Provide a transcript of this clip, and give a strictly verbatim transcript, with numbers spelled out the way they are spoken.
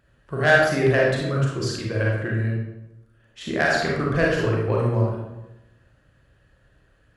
Perhaps he had had too much whiskey that afternoon. She asked him perpetually what he wanted.